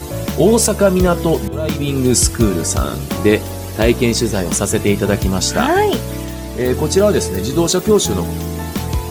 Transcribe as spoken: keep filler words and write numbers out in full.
大阪港ドライビングスクールさんで体験取材をさせていただきました。はい。えー、こちらはですね、自動車教習の